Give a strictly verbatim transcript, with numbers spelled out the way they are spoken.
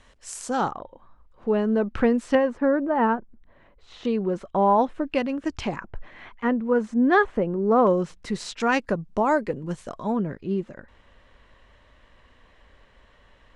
So when the princess heard that, she was all for getting the tap, and was nothing loath to strike a bargain with the owner either.